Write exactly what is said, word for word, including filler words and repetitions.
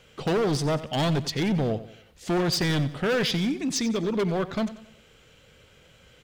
Cole's left on the table for Sam Kerr. She even seemed a little bit more comfortable